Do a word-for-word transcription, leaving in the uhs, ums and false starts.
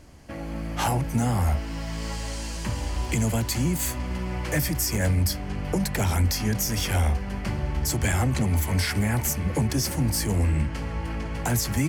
Hautnah. Innovativ, effizient und garantiert sicher. Zur Behandlung von Schmerzen und Dysfunktionen. Als Weg